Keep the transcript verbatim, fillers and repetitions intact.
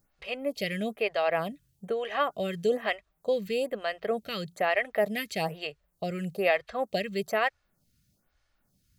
भिन्न चरणों के दौरान दूल्हा और दुल्हन को वेद मंत्रों का उच्चारण करना चाहिए और उनके अर्थों पर विचार